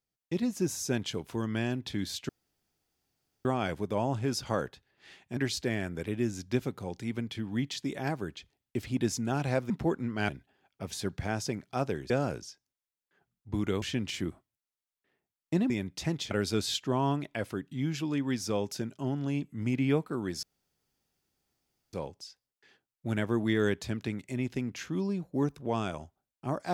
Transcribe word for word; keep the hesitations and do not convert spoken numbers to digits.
It is essential for a man to strive with all his heart, understand that it is difficult even to reach the average if he does not have the important matter of surpassing others does. Budo Shinshu. In the intention, there's a strong effort usually results in only mediocre results. Whenever we are attempting anything truly worthwhile, our